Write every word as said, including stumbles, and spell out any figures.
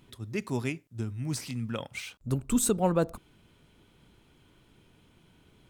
décoré de mousseline blanche. Donc tout ce branle-bas de